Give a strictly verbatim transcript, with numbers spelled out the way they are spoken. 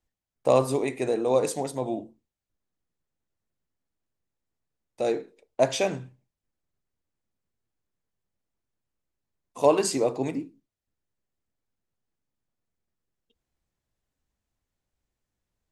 طه دسوقي كده اللي هو اسمه اسم ابوه. طيب اكشن خالص يبقى كوميدي.